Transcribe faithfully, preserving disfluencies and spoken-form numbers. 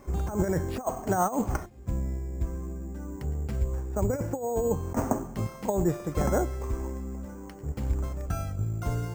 I'm going to chop now. So I'm going to fold all this together.